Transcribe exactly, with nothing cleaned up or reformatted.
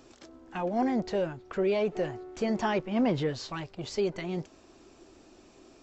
I wanted to create the tintype images like you see at the end.